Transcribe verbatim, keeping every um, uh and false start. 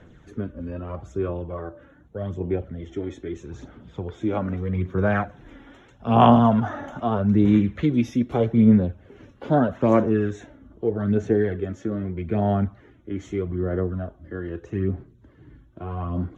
And then obviously all of our rungs will be up in these joist spaces. So we'll see how many we need for that. Um, on the P V C piping, the current thought is over in this area, again, ceiling will be gone. A C will be right over in that area too. Um,